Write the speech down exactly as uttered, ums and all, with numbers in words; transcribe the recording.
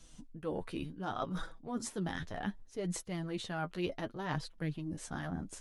Dorky, love, what's the matter? Said Stanley sharply, at last breaking the silence.